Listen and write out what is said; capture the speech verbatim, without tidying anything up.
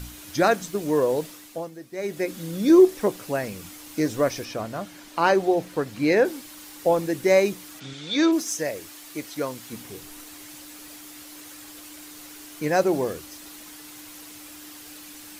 judge the world on the day that you proclaim is Rosh Hashanah. I will forgive on the day you say it's Yom Kippur. In other words,